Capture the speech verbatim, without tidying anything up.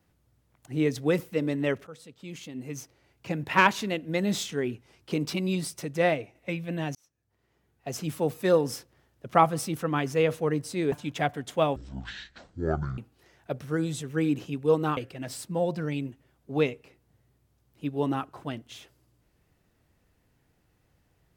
He is with them in their persecution. His compassionate ministry continues today, even as, as he fulfills the prophecy from Isaiah forty-two, Matthew chapter twelve, verse twenty. A bruised reed he will not break, and a smoldering wick he will not quench.